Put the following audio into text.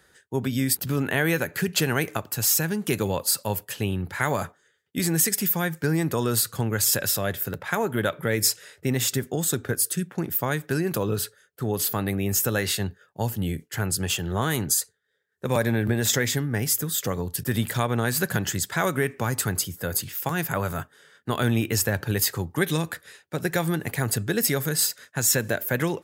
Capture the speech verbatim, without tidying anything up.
will be used to build an area that could generate up to seven gigawatts of clean power. Using the sixty-five billion dollars Congress set aside for the power grid upgrades, the initiative also puts two point five billion dollars towards funding the installation of new transmission lines. The Biden administration may still struggle to decarbonize the country's power grid by twenty thirty-five, however. Not only is there political gridlock, but the Government Accountability Office has said that federal